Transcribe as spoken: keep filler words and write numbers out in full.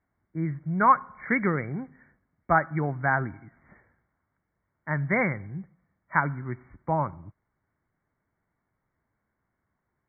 is not triggering, but your values. And then how you respond.